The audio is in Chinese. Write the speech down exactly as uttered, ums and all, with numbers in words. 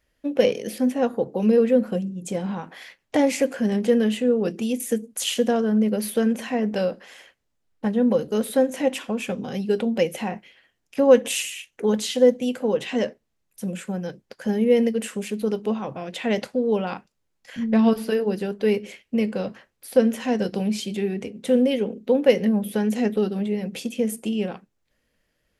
东北酸菜火锅没有任何意见哈，但是可能真的是我第一次吃到的那个酸菜的，反正某一个酸菜炒什么，一个东北菜，给我吃，我吃的第一口我差点怎么说呢？可能因为那个厨师做的不好吧，我差点吐了。然后，所以我就对那个酸菜的东西就有点，就那种东北那种酸菜做的东西有点 P T S D 了。